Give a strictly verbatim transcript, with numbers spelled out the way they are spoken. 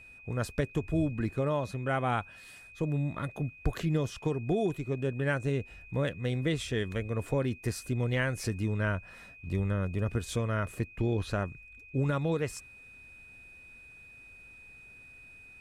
un aspetto pubblico, no? Sembrava insomma un, anche un pochino scorbutico determinate, ma invece vengono fuori testimonianze di una, di una, di una persona affettuosa, un amore